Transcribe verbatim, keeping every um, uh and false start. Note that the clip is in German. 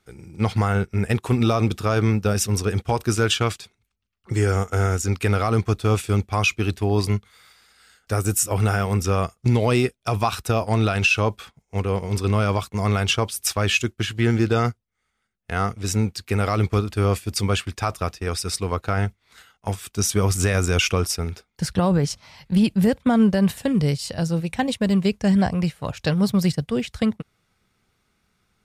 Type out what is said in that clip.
nochmal einen Endkundenladen betreiben. Da ist unsere Importgesellschaft. Wir äh, sind Generalimporteur für ein paar Spirituosen. Da sitzt auch nachher unser neu erwachter Online-Shop oder unsere neu erwachten Online-Shops. Zwei Stück bespielen wir da. Ja, wir sind Generalimporteur für zum Beispiel Tatra-Tee aus der Slowakei, auf das wir auch sehr, sehr stolz sind. Das glaube ich. Wie wird man denn fündig? Also wie kann ich mir den Weg dahin eigentlich vorstellen? Muss man sich da durchtrinken?